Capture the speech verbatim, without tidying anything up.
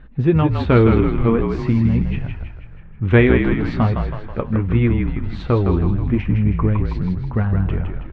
Is it not so that poets see nature, veiled to the sight, but revealed to the soul in visionary grace and grandeur?